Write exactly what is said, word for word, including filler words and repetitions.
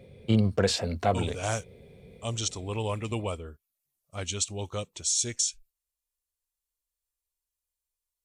impresentable. Oh, that, I'm just a little under the weather. I just woke up to six